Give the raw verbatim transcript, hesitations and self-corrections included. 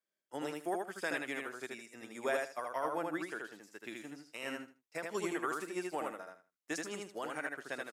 Only four percent of universities in the U S are R one research institutions, and Temple University is one of them. This means one hundred percent of